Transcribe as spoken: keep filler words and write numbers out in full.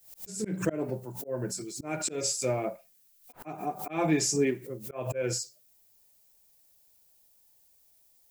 It's an incredible performance. It was not just uh, obviously Valdez